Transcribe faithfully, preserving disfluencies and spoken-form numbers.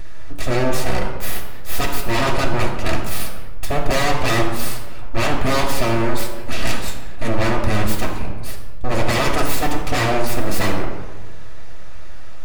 two sets, six market wickets, two pair of boots, one pair of shoes, a hat, and one pair of stockings. With a bag of footed clothes for the summer.